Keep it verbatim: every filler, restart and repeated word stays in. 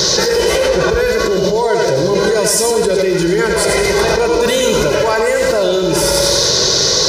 O prédio comporta uma ampliação de atendimentos para trinta, quarenta anos.